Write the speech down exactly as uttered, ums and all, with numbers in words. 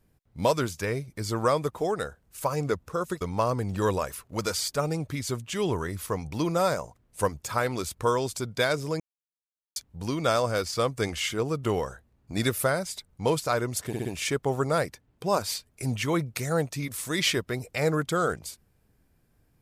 Mother's Day is around the corner. Find the perfect mom in your life with a stunning piece of jewelry from Blue Nile. From timeless pearls to dazzling, Blue Nile has something she'll adore. Need it fast? Most items can ship overnight. Plus, enjoy guaranteed free shipping and returns.